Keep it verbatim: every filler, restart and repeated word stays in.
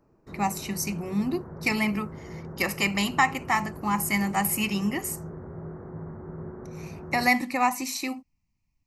que eu assisti o segundo, que eu lembro que eu fiquei bem impactada com a cena das seringas. Eu lembro que eu assisti o